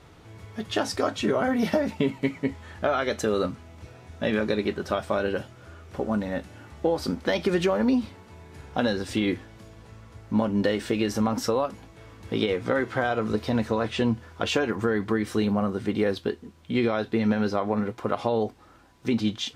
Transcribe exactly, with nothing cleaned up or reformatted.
I just got you. I already have you. Oh, I got two of them. Maybe I've got to get the TIE Fighter to put one in it. Awesome. Thank you for joining me. I know there's a few modern day figures amongst a lot. But yeah, very proud of the Kenner collection. I showed it very briefly in one of the videos, but you guys being members, I wanted to put a whole vintage